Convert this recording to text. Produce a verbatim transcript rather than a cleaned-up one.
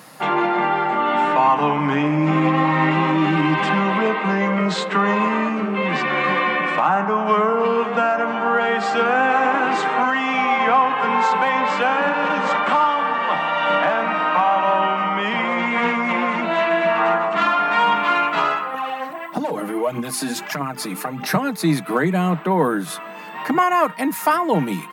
Follow me to rippling streams, find a world that embraces free open spaces. Come and follow me. Hello everyone, this is Chauncey from Chauncey's Great Outdoors. Come on out and follow me.